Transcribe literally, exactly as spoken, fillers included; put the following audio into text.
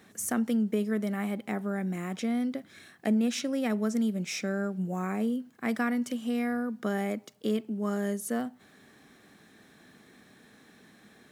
something bigger than I had ever imagined. Initially, I wasn't even sure why I got into hair, but it was